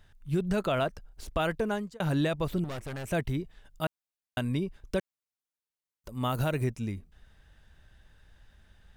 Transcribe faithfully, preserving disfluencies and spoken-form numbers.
युद्धकाळात स्पार्टनांच्या हल्ल्यापासून वाचण्यासाठी अथेनियनांनी तट माघार घेतली.